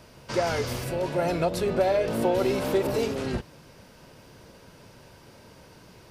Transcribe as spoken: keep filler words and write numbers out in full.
Go, four grand, not too bad, forty, fifty.